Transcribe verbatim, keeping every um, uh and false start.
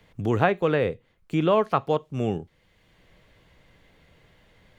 বুঢ়াই কলে কিলৰ তাপত মোৰ